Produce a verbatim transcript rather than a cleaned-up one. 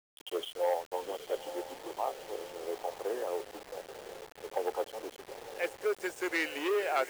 situation dans un statut de diplomate, je répondrai à aucune convocation de ce genre. Est-ce que ce serait lié à